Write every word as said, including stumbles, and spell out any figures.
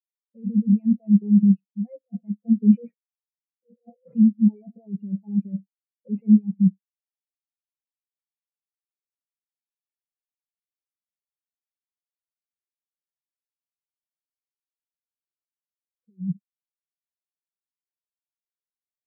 el ingrediente. Entonces voy a tratar con entonces sí, voy a aprovechar para hacer ese viaje. Sí.